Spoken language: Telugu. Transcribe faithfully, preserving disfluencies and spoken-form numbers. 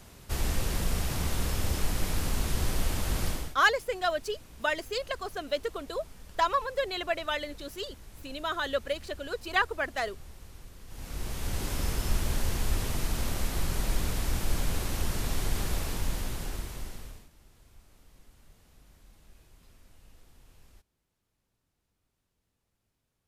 ఆలస్యంగా వచ్చి వాళ్ళ సీట్ల కోసం వెతుక్కుంటూ తమ ముందు నిలబడే వాళ్ళని చూసి సినిమా హాల్లో ప్రేక్షకులు చిరాకు పడతారు.